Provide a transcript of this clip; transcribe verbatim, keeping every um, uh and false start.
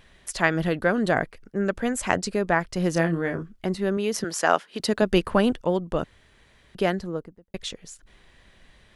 This time it had grown dark, and the prince had to go back to his own room, and to amuse himself he took up a quaint old book and began to look at the pictures.